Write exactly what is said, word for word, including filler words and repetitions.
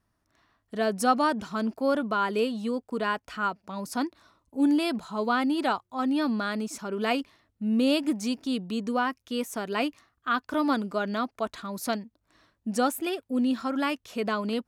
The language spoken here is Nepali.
र जब धनकोर बाले यो कुरा थाहा पाउँछन्, उनले भवानी र अन्य मानिसहरूलाई मेघजीकी विधवा केसरलाई आक्रमण गर्न पठाउँछन्, जसले उनीहरूलाई खेदाउने